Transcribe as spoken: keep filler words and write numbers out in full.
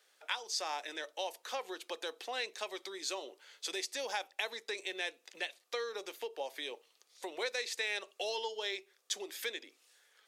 outside and they're off coverage, but they're playing cover three zone. So they still have everything in that, in that third of the football field from where they stand all the way to infinity.